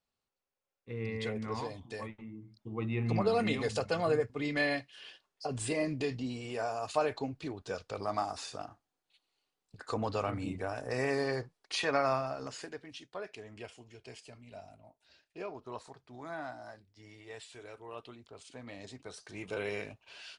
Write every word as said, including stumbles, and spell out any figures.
Ce E l'hai no, presente? vuoi, se vuoi dirmi Commodore Amiga meglio, è stata una delle magari. prime aziende di, a fare computer per la massa, il Commodore Capito. Amiga, e c'era la, la sede principale che era in via Fulvio Testi a Milano e ho avuto la fortuna di essere arruolato lì per sei mesi per scrivere